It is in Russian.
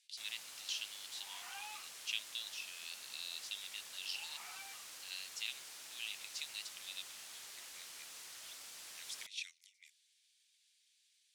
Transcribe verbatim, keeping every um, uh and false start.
посмотреть на толщину самого провода. Чем толще э, самомедная жила, э, тем более эффективны эти провода. Я встречал не имел.